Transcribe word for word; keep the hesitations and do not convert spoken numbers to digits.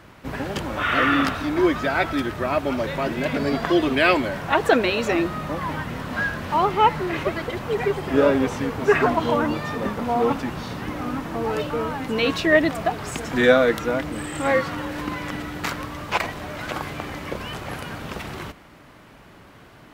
And he knew exactly to grab him like by the neck, and then he pulled him down there. That's amazing. All happened because it just yeah, you see this thing going, it's like a floaty. Oh my God. Nature at its best. Yeah, exactly. Right.